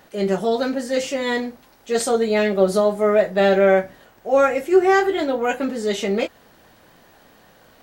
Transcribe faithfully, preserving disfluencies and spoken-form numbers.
into holding position, just so the yarn goes over it better. Or if you have it in the working position, make